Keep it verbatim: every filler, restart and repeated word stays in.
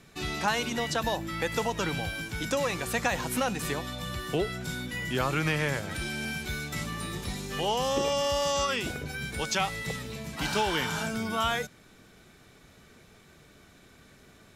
缶入りのお茶もペットボトルも伊藤園が世界初なんですよ。お、やるね。おーい、お茶伊藤園。うまい。